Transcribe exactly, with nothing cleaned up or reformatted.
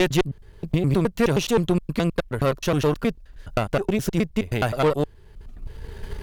तुम